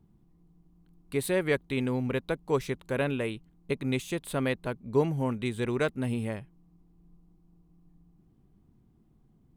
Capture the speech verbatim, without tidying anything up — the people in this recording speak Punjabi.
ਕਿਸੇ ਵਿਅਕਤੀ ਨੂੰ ਮ੍ਰਿਤਕ ਘੋਸ਼ਿਤ ਕਰਨ ਲਈ ਇੱਕ ਨਿਸ਼ਚਿਤ ਸਮੇਂ ਤੱਕ ਗੁੰਮ ਹੋਣ ਦੀ ਜ਼ਰੂਰਤ ਨਹੀਂ ਹੈ।